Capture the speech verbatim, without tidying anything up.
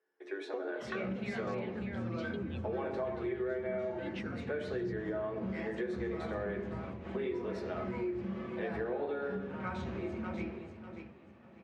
Through some of that stuff. So I want to talk to you right now, especially if you're young and you're just getting started. Please listen up. And if you're older,